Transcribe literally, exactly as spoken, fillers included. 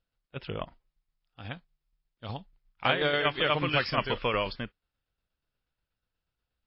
Det tror jag. Aha. Jaha. Ja, jag, jag, jag, jag, jag kommer faktiskt inte på förra avsnitt.